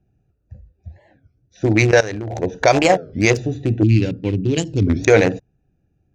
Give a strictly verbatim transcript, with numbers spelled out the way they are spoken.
Su vida de lujos cambia y es sustituida por duras condiciones.